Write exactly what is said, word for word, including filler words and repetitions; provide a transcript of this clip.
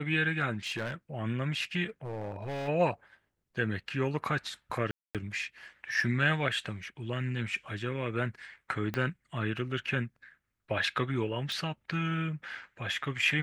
bir yere gelmiş ya. O anlamış ki oho, demek ki yolu kaç karıştırmış. Düşünmeye başlamış. Ulan demiş, acaba ben köyden ayrılırken başka bir yola mı saptım? Başka bir şey